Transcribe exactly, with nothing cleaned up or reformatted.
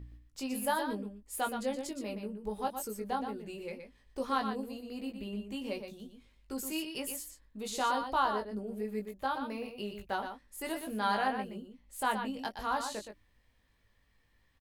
ਚੀਜ਼ਾਂ ਨੂੰ ਸਮਝਣ 'ਚ ਮੈਨੂੰ ਬਹੁਤ ਸੁਵਿਧਾ ਮਿਲਦੀ ਹੈ। ਤੁਹਾਨੂੰ ਵੀ ਮੇਰੀ ਬੇਨਤੀ ਹੈ ਕਿ ਤੁਸੀਂ ਇਸ ਵਿਸ਼ਾਲ ਭਾਰਤ ਨੂੰ ਵਿਵਿਧਤਾ ਮੈਂ ਏਕਤਾ ਸਿਰਫ਼ ਨਾਅਰਾ ਨਹੀਂ, ਸਾਡੀ ਅਥਾਹ ਸ਼ਕਤੀ